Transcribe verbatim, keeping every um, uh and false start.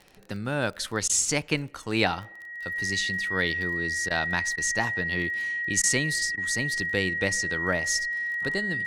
The Mercs were a second clear of position three, who was uh, Max Verstappen, who is, seems seems to be the best of the rest. But then the